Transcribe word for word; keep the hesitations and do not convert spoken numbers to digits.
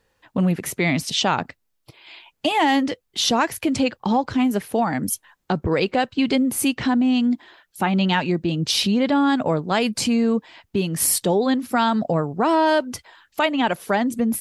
when we've experienced a shock. And shocks can take all kinds of forms. A breakup you didn't see coming, finding out you're being cheated on or lied to, being stolen from or robbed, finding out a friend's been